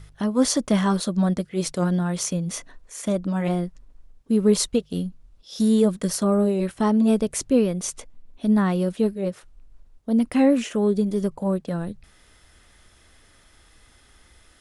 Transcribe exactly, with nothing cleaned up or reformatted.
"I was at the house of Monte Cristo on Orsins," said Morel. "We were speaking, he of the sorrow your family had experienced, and I of your grief, when a carriage rolled into the courtyard.